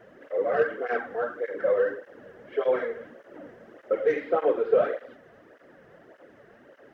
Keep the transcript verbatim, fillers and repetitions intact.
a large map marked in color showing at least some of the sites.